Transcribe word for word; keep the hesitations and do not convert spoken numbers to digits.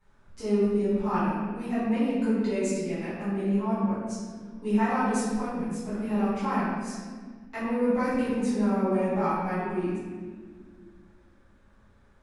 Day with me and partner. We had many good days together and many hard ones. We had our disappointments, but we had our triumphs. And we were both getting to know our way about by degrees.